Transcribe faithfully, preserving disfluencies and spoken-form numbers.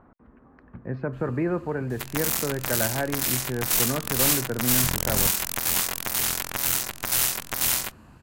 Es absorbido por el desierto de Kalahari y se desconoce dónde terminan sus aguas.